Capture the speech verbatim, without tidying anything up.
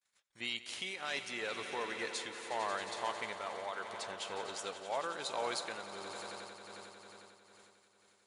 The key idea before we get too far in talking about water potential is that water is always going to move